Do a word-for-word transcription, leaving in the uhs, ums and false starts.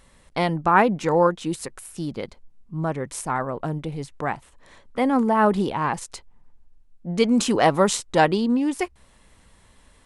"And by George, you succeeded," muttered Cyril under his breath. Then aloud he asked, "Didn't you ever study music?"